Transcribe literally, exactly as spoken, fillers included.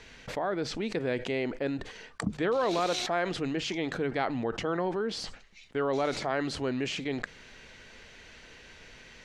far this week of that game, and there were a lot of times when Michigan could have gotten more turnovers. There were a lot of times when Michigan